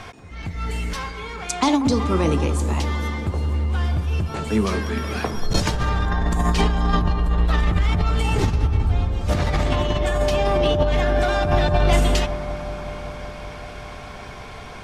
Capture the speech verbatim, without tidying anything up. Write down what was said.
How long till Pirelli gets back? He won't be back.